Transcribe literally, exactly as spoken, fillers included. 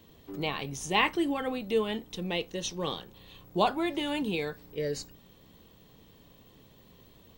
Now, exactly what are we doing to make this run? What we're doing here is